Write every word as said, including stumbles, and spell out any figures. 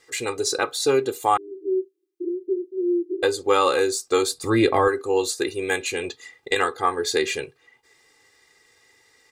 description of this episode to find, as well as those three articles that he mentioned in our conversation.